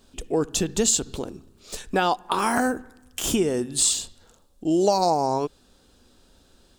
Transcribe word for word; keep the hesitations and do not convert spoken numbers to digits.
or to discipline. Now, our kids long